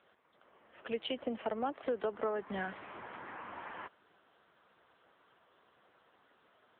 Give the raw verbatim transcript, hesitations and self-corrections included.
Включить информацию «Доброго дня».